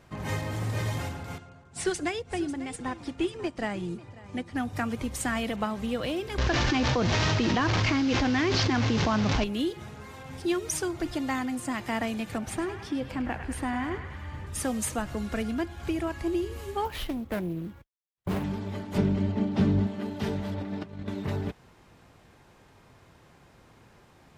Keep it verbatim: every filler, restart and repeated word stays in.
សួស្តីប្រិយមិត្តអ្នកស្ដាប់ជាទីមេត្រីនៅក្នុងកម្មវិធីផ្សាយរបស់ វី អូ เอ នៅព្រឹកថ្ងៃពុធទីដប់ខែមិថុនាឆ្នាំពីរពាន់ម្ភៃនេះខ្ញុំស៊ូបចិន្តានិងសហការីនៃក្រុមផ្សាយជាខេមរៈភាសាសូមស្វាគមន៍ប្រិយមិត្តពីរដ្ឋធានី Washington